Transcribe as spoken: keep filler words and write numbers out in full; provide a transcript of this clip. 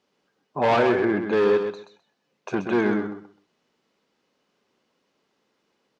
I who dared to do